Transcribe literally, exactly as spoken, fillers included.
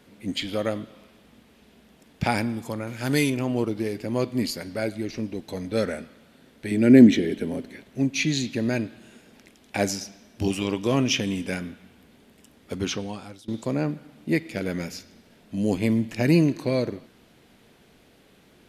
این چیزا رو پهن میکنن. همه اینها مورد اعتماد نیستن، بعضیاشون دکان دارن، به اینا نمیشه اعتماد کرد. اون چیزی که من از بزرگان شنیدم و به شما عرض میکنم یک کلمه است: مهمترین کار